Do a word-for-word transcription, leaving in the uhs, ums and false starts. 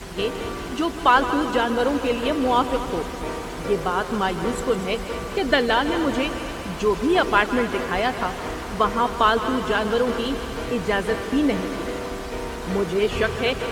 जो पालतू जानवरों के लिए मुआफिक हो। ये बात मायूस कुन है कि दलाल ने मुझे जो भी अपार्टमेंट दिखाया था वहाँ पालतू जानवरों की इजाज़त ही नहीं। मुझे शक है